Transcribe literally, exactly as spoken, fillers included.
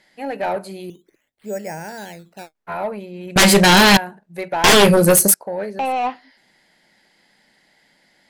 é legal de, de olhar e tal, e imaginar, ver bairros, essas coisas. É,